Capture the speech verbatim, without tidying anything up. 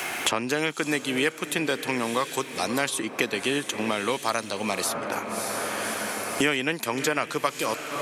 전쟁을 끝내기 위해 푸틴 대통령과 곧 만날 수 있게 되길 정말로 바란다고 말했습니다. 이어 이는 경제나 그 밖에 어떤